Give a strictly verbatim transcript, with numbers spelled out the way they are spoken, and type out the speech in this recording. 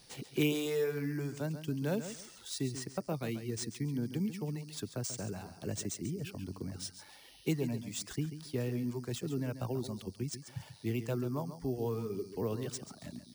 Et le vingt-neuf, c'est, c'est pas pareil. C'est une demi-journée qui se passe à la, à la C C I, la Chambre de commerce et de l'industrie, qui a une vocation à donner la parole aux entreprises, véritablement pour, euh, pour leur dire, c'est